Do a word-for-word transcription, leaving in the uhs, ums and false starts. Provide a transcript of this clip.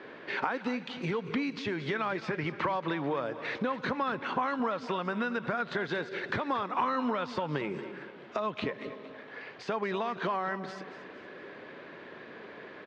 I think he'll beat you. You know, I said he probably would. No, come on, arm wrestle him. And then the pastor says, come on, arm wrestle me. Okay. So we lock arms.